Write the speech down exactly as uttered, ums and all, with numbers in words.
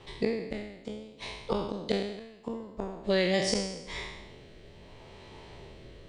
poder hacer